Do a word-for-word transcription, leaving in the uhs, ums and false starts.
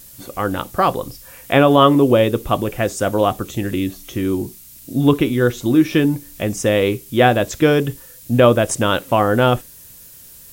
are not problems. And along the way, the public has several opportunities to look at your solution and say, yeah, that's good. No, that's not far enough.